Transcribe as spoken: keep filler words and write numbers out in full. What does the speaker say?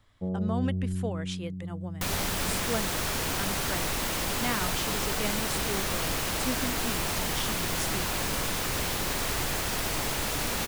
A moment before she had been a woman, splendid, unafraid. Now she was again a schoolgirl, too confused and ashamed to speak.